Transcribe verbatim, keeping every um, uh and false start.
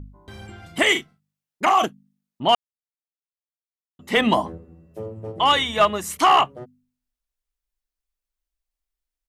헤이! God! My Tenma. I am star!